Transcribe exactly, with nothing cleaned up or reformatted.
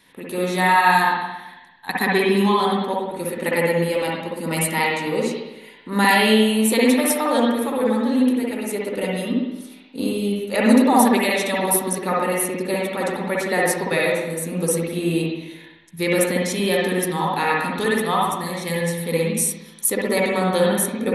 porque eu já acabei me enrolando um pouco, porque eu fui pra academia mais- um pouquinho mais tarde hoje. Mas a gente vai se falando, por favor, manda o link da camiseta pra mim. E é muito bom saber que a gente tem um gosto musical parecido, que a gente pode compartilhar descobertas, assim, você que vê bastante atores novos, ah, cantores novos, né, gêneros diferentes. Se você puder me mandando, assim, pra eu